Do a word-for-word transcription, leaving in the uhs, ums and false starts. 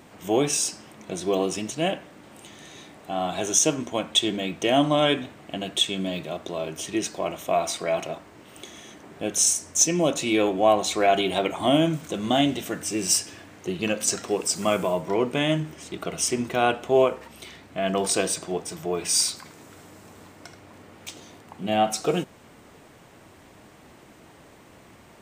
voice as well as internet. Uh, has a seven point two meg download and a two meg upload, so it is quite a fast router. It's similar to your wireless router you'd have at home. The main difference is the unit supports mobile broadband, so you've got a SIM card port, and also supports a voice. Now it's got a